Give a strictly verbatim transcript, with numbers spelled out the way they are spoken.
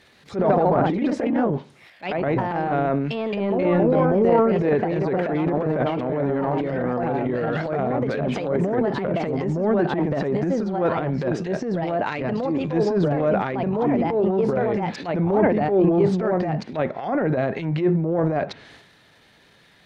put a whole bunch. You can just say no. Right? right? Um, and and, and the more that as a creative professional, whether you're an entrepreneur, whether you're uh, employed, the more that you can say, this is what I'm best at. This is what I do. This is what I do. The more people will start to like honor that and give more of that, like honor that and give more of that